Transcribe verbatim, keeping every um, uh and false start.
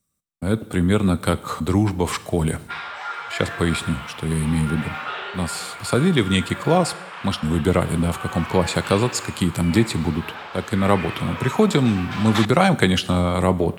Это примерно как дружба в школе. Сейчас поясню, что я имею в виду. Нас посадили в некий класс, мы же не выбирали, да, в каком классе оказаться, какие там дети будут, так и на работу. Мы приходим, мы выбираем, конечно, работу,